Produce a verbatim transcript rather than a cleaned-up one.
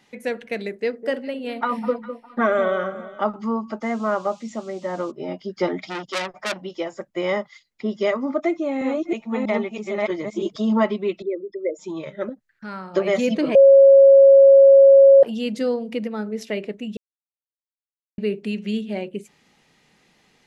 Accept कर लेते हैं, करना ही है। अब हाँ, अब पता है माँ बाप भी समझदार हो गए हैं कि चल ठीक है, कर भी क्या सकते हैं, ठीक है। वो पता क्या है, एक मेंटालिटी सेट हो जाती है कि हमारी बेटी अभी तो वैसी है है ना, हाँ तो ये वैसी तो है, ये जो उनके दिमाग में स्ट्राइक करती है, ये बेटी भी है किसी